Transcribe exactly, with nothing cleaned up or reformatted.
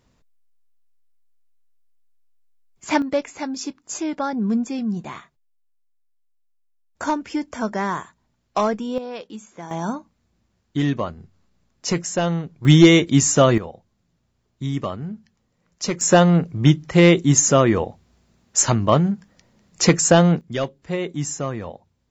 삼백삼십칠 번 문제입니다. 컴퓨터가 어디에 있어요? 일 번 책상 위에 있어요. 이 번 책상 밑에 있어요. 삼 번 책상 옆에 있어요.